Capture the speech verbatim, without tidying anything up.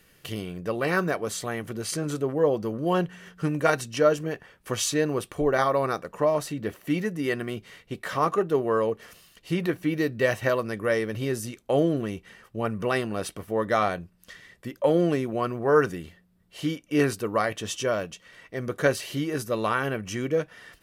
King, the Lamb that was slain for the sins of the world, the one whom God's judgment for sin was poured out on at the cross. He defeated the enemy. He conquered the world. He defeated death, hell, and the grave, and he is the only one blameless before God, the only one worthy. He is the righteous judge. And because he is the Lion of Judah,